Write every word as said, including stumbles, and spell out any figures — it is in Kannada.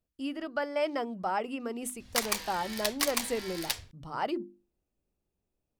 ಇದ್ರ ಬಲ್ಲೇ ನಂಗ್ ಬಾಡ್ಗಿ ಮನಿ ಸಿಗ್ತದಂತ ನಂಗನಸಿರ್ಲಿಲ್ಲಾ, ಭಾರಿ